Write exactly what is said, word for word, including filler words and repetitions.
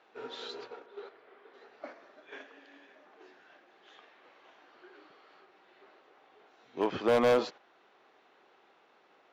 گفتن است